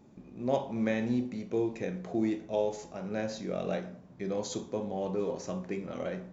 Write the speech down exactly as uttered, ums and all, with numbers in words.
not many people can pull it off unless you are like you know supermodel or something lah right